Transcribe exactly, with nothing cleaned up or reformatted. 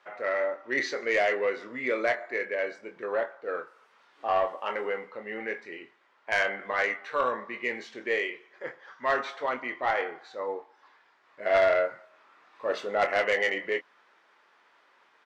Uh, recently I was re-elected as the director of Anawim Community, and my term begins today, March twenty-fifth. So, uh, of course, we're not having any big